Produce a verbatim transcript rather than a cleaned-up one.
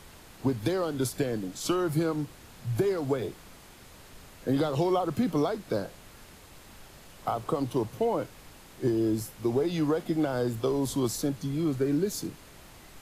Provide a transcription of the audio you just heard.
with their understanding, serve him their way. And you got a whole lot of people like that. I've come to a point is the way you recognize those who are sent to you is they listen.